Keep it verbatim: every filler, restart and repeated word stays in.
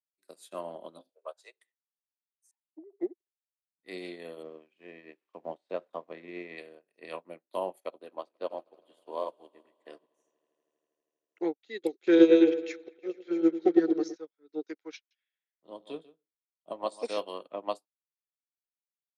en en informatique Mmh. et heu, j'ai commencé à travailler, heu et en même temps faire des masters en cours du soir ou des week-ends. OK, donc heu, tu comptes de combien de masters, heu, dans tes poches? En deux, un master, heu, un mas